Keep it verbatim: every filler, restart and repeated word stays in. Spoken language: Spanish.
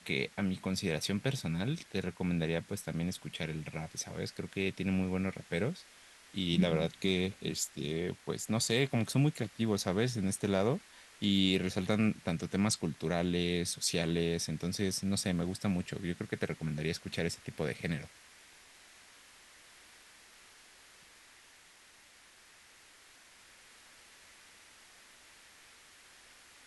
que a mi consideración personal te recomendaría pues también escuchar el rap, ¿sabes? Creo que tiene muy buenos raperos y la Ujú. verdad que, este, pues no sé, como que son muy creativos, ¿sabes? En este lado y resaltan tanto temas culturales, sociales, entonces, no sé, me gusta mucho. Yo creo que te recomendaría escuchar ese tipo de género.